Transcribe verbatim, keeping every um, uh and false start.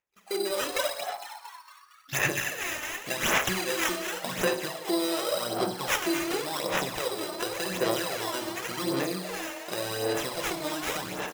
Merci, merci. En fait, pourquoi euh, penser vraiment à un traiteur de tout à fait, c'est vrai qu'on aurait beaucoup de même, euh, c'est pas forcément